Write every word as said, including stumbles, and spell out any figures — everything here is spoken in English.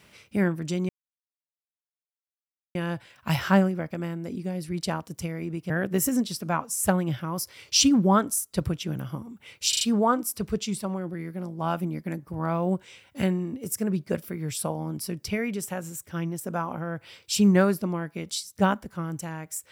here in Virginia. I highly recommend that you guys reach out to Terry, because this isn't just about selling a house. She wants to put you in a home. She wants to put you somewhere where you're going to love and you're going to grow, and it's going to be good for your soul. And so Terry just has this kindness about her. She knows the market. She's got the contacts.